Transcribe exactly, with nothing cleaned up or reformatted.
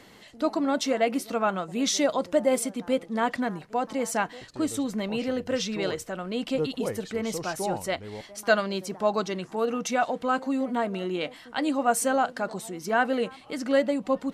Tokom noći je registrovano više od pedeset pet naknadnih potresa koji su uznemirili preživjele stanovnike i iscrpljene spasioce. Stanovnici pogođenih područja oplakuju najmilije, a njihova sela, kako su izjavili, izgledaju poput